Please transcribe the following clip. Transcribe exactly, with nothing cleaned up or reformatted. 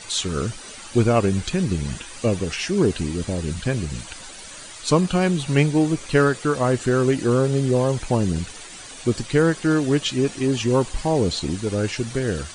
sir, without intending it, of a surety without intending it. Sometimes mingle the character I fairly earn in your employment with the character which it is your policy that I should bear.